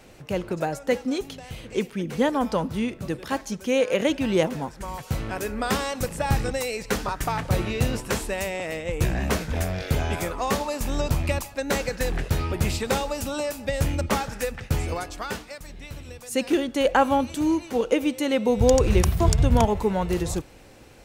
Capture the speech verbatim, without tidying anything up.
Quelques bases techniques et puis bien entendu de pratiquer régulièrement. Sécurité avant tout, pour éviter les bobos, il est fortement recommandé de se